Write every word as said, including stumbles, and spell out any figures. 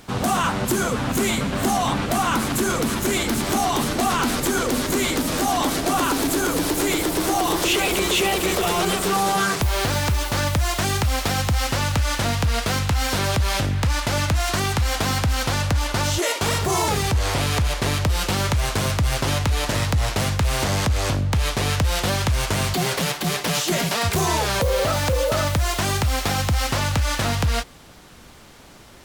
One, two, three, four. One, two, three, four. One, two, three, four. One, two, three, four. Shake it, shake it on the floor.